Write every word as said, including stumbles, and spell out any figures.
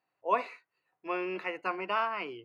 โอ๊ยมึงใครจะจำไม่ได้